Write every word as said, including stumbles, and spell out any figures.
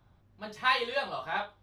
มันใช่เรื่องหรอครับ